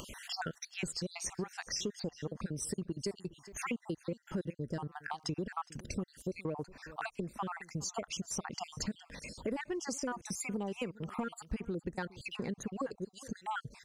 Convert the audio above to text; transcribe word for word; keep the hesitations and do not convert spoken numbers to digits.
Local C B D, three putting the gunman under good after the twenty-four-year-old opened fire at a construction site downtown. It happened just after seven a.m. when crowds of people had begun heading into work with youth men